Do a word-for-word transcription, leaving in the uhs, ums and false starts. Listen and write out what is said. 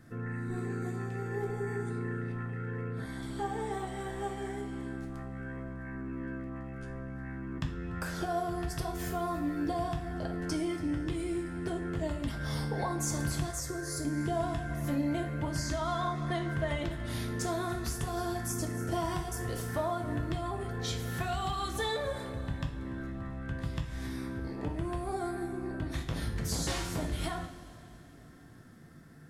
Closed off from love, I didn't need the pain. Once or twice was enough, and it was all in vain. Time starts to pass before you know it, you're frozen. Ooh, but something happened.